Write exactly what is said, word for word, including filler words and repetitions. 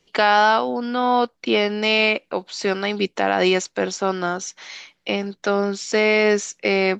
Cada uno tiene opción a invitar a diez personas. Entonces, eh,